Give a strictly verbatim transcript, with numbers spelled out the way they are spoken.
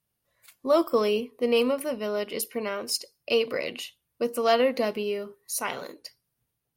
Locally, the name of the village is pronounced "Abridge", with the letter "w" silent.